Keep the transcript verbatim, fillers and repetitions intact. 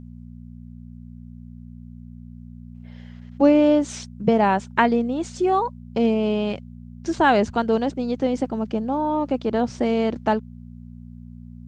Pues verás, al inicio, eh, tú sabes, cuando uno es niñito dice como que no, que quiero ser tal